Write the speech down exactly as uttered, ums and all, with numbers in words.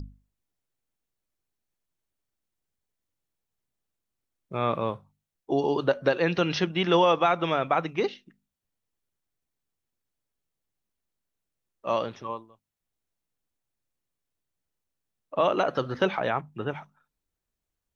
اه اه. وده ده الانترنشيب دي اللي هو بعد ما بعد الجيش. اه ان شاء الله. اه لا طب ده تلحق يا عم، ده تلحق.